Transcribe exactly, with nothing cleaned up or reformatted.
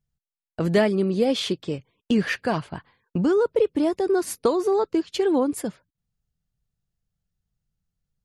В дальнем ящике их шкафа было припрятано сто золотых червонцев.